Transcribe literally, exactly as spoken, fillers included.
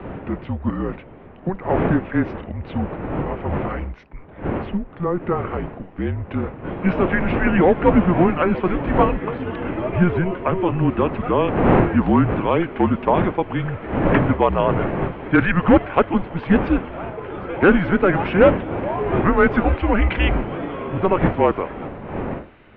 dazu gehört. Und auch der Festumzug war vom Feinsten. Zugleiter Heiko Wente. Ist natürlich eine schwierige Aufgabe, wir wollen alles vernünftig machen. Wir sind einfach nur dazu da, wir wollen drei tolle Tage verbringen. Ende Banane. Der liebe Gott hat uns bis jetzt herrliches Wetter beschert. Wenn wir jetzt den Umzug noch hinkriegen, und danach geht's weiter.